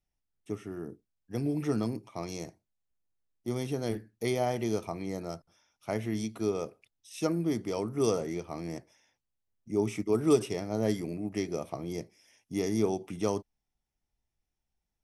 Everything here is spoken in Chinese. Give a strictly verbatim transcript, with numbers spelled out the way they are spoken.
就是人工智能行业，因为现在 A I 这个行业呢，还是一个相对比较热的一个行业，有许多热钱还在涌入这个行业，也有比较